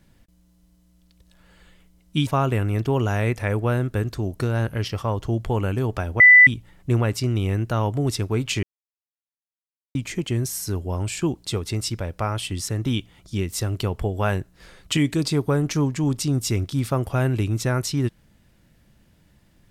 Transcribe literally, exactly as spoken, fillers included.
一发两年多来，台湾本土个案二十号突破了六百万例。另外，今年到目前为止，确诊死亡数九千七百八十三例，也将要破万。至于各界关注入境检疫放宽零加七的